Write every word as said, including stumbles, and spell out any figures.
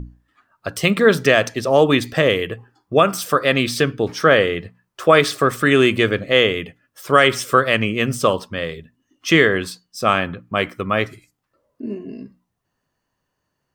A tinker's debt is always paid, once for any simple trade, twice for freely given aid, thrice for any insult made. Cheers, signed Mike the Mighty. Hmm.